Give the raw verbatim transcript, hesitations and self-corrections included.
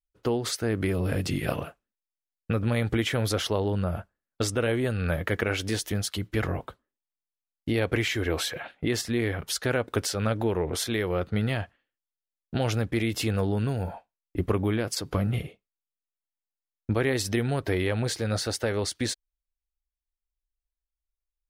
толстое белое одеяло. Над моим плечом взошла луна, здоровенная, как рождественский пирог. Я прищурился. Если вскарабкаться на гору слева от меня, можно перейти на луну и прогуляться по ней. Борясь с дремотой, я мысленно составил список